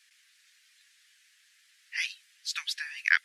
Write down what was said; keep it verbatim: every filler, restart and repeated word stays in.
Hey, stop staring at